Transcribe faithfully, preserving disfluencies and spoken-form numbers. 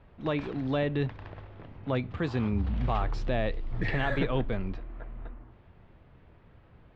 like, lead, like, prison box that cannot be opened.